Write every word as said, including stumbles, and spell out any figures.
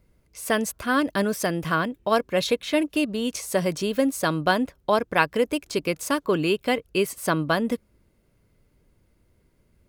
संस्थान अनुसंधान और प्रशिक्षण के बीच सहजीवन संबंध और प्राकृतिक चिकित्सा को लेकर इस संबंध